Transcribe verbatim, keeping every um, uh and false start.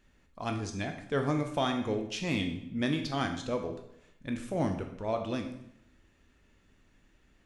On his neck there hung a fine gold chain, many times doubled, and formed a broad link.